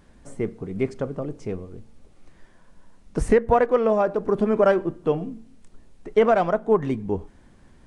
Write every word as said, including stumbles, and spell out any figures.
Save করি ডেস্কটপে, তাহলে সেভ হবে। তো সেভ পরে করলে হয়তো প্রথমে করাই উত্তম। তো এবার আমরা কোড লিখব।